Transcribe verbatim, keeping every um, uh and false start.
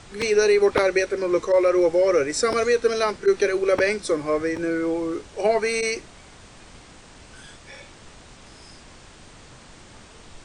vidare i vårt arbete med lokala råvaror. I samarbete med lantbrukare Ola Bengtsson har vi nu har vi